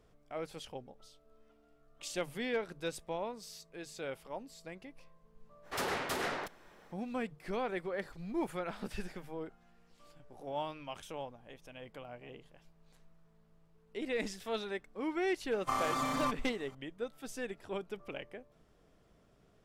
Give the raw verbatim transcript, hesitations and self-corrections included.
Oud van schommels. Xavier Despens is uh, Frans, denk ik. Oh my god, ik word echt moe van al dit gevoel. Juan Marzone heeft een hekel aan regen. Iedereen zit vast en ik, hoe weet je dat, Gijs? Dat weet ik niet, dat verzin ik gewoon ter plekke.